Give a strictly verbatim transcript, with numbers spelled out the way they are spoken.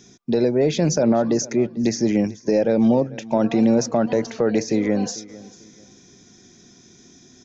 Deliberations are not discrete decisions; they are a more continuous context for decisions.